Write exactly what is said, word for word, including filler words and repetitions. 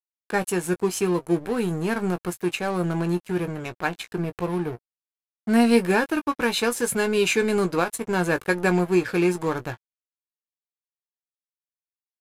Катя закусила губу и нервно постучала на маникюренными пальчиками по рулю. Навигатор попрощался с нами еще минут двадцать назад, когда мы выехали из города.